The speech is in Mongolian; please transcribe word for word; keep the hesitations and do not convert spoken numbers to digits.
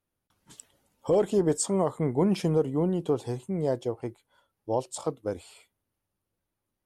Хөөрхий бяцхан охин гүн шөнөөр юуны тул хэрхэн яаж явахыг болзоход барих.